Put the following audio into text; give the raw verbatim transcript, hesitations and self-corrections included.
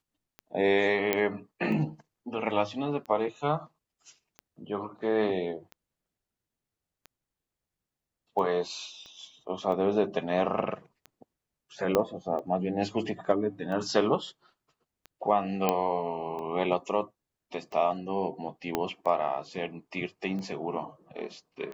Eh, de relaciones de pareja, yo creo que, pues, o sea, debes de tener celos, o sea, más bien es justificable tener celos cuando el otro te está dando motivos para sentirte inseguro. Este,